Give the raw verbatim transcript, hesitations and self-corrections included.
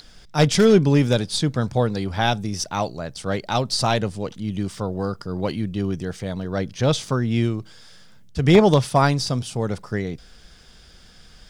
I truly believe that it's super important that you have these outlets, right, outside of what you do for work or what you do with your family, right, just for you to be able to find some sort of create.